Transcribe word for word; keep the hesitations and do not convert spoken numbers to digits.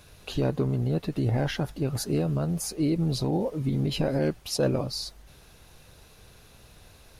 Kia dominierte die Herrschaft ihres Ehemanns ebenso wie Michael Psellos.